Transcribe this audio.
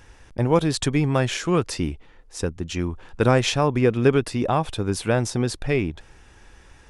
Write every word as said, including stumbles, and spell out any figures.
"And what is to be my surety," said the Jew, "that I shall be at liberty after this ransom is paid?"